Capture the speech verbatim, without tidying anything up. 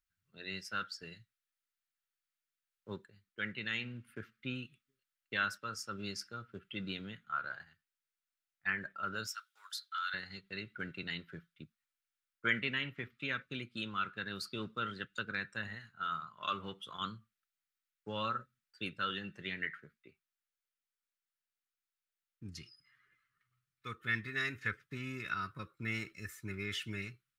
मेरे हिसाब से ओके ट्वेंटी नाइन फिफ्टी के आसपास अभी इसका फिफ्टी डी एम ए आ रहा है एंड अदर सपोर्ट्स आ रहे हैं करीब twenty nine fifty. Twenty nine fifty आपके लिए की मार्कर है, उसके ऊपर जब तक रहता है all hopes on for three thousand three hundred fifty. जी, तो ट्वेंटी नाइन फिफ्टी आप अपने इस निवेश में